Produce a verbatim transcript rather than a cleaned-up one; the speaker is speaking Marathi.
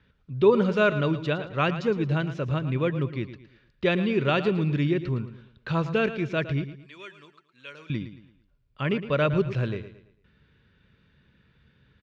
दोन हजार नऊच्या राज्य विधानसभा निवडणुकीत त्यांनी राजमुंद्री येथून खासदारकीसाठी निवडणूक लढवली आणि पराभूत झाले.